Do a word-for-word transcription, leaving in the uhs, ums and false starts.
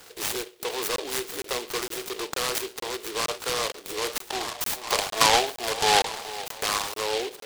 že toho zaujetí je tam tolik, že to dokáže toho diváka, diváčku vtáhnout nebo vtáhnout